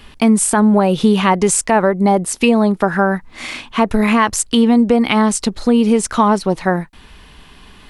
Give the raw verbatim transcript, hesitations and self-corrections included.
In some way he had discovered Ned's feeling for her, had perhaps even been asked to plead his cause with her.